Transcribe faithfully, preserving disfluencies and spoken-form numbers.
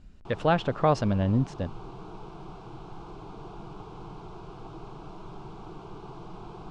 It flashed across him in an instant.